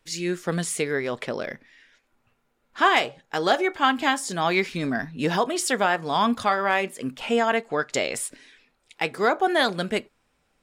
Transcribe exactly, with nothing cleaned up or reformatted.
you from a serial killer. Hi, I love your podcast and all your humor. You help me survive long car rides and chaotic work days. I grew up on the Olympic